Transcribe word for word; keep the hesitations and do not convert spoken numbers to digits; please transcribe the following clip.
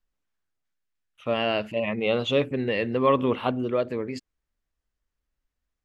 ف... فيعني انا شايف ان ان برضه لحد دلوقتي باريس